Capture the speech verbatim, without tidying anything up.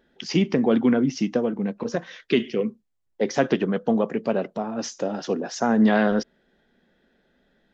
Sí, tengo alguna visita o alguna cosa que yo, exacto, yo me pongo a preparar pastas o lasañas